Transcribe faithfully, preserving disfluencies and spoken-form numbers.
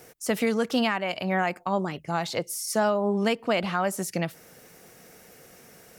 So if you're looking at it and you're like, oh my gosh, it's so liquid. How is this going to